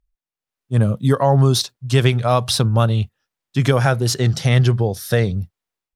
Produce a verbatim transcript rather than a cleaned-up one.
You know, you're almost giving up some money to go have this intangible thing